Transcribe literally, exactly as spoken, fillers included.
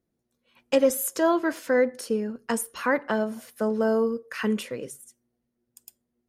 It is still referred to as part of the Low Countries.